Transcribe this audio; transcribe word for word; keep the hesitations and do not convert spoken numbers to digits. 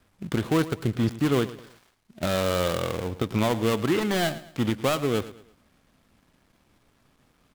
приходится компенсировать э, вот это налоговое бремя, перекладывая